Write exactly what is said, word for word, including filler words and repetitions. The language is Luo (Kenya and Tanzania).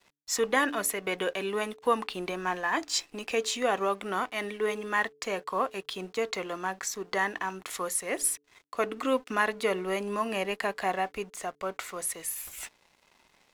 Sudan osebedo e lweny kuom kinde malach, nikech ywaruokno en lweny mar teko e kind jotelo mag Sudan Armed Forces kod grup mar jolweny mong'ere kaka Rapid Support Forces.